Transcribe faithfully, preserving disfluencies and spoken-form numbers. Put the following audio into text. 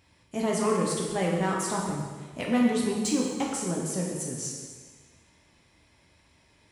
It has orders to play without stopping. It renders me two excellent services.